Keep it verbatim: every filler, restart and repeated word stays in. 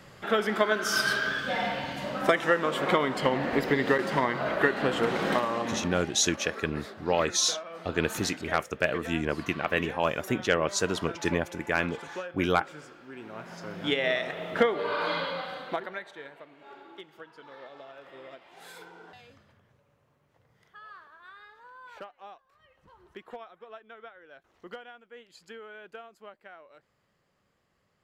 Closing comments? Thank you very much for coming, Tom. It's been a great time, great pleasure. Because um, you know that Souček and Rice are going to physically have the better of you. You know, we didn't have any height, and I think Gerard said as much, didn't he, after the game, that we lacked. Really nice. So, yeah. yeah, cool. Might come next year if I'm in Frinton or alive. Or like. Shut up. Be quiet. I've got like no battery left. We're going down the beach to do a dance workout.